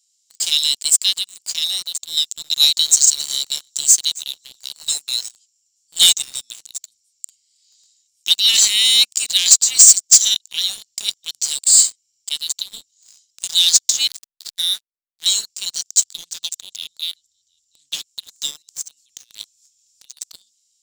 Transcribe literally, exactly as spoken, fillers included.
खेल है। तो इसका जो मुख्यालय है दोस्तों आप लोग का राइट आंसर चला जाएगा तीसरे प्रश्न पे न्यू दिल्ली, नई दिल्ली में दोस्तों। अगला है कि राष्ट्रीय शिक्षा आयोग के अध्यक्ष क्या दोस्तों, राष्ट्रीय आयोग के अध्यक्ष कौन थे दोस्तों, आपका डॉक्टर दौलत सिंह कोठारी।